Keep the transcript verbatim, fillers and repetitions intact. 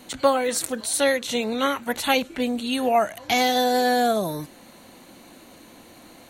Bar is for searching, not for typing U R L.